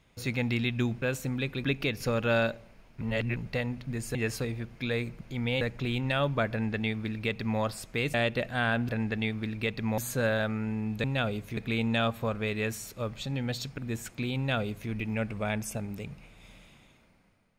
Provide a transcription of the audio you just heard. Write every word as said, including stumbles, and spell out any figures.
So you can delete duplicate, simply click, click it or uh, tend this just so if you click image the clean now button, then you will get more space at and um, then you will get more um, then now if you clean now for various options, you must put this clean now if you did not want something.